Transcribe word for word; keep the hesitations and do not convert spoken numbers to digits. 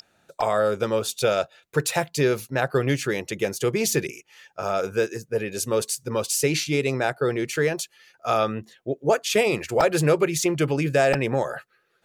are the most uh, protective macronutrient against obesity, uh, that, that it is most the most satiating macronutrient. Um, what changed? Why does nobody seem to believe that anymore?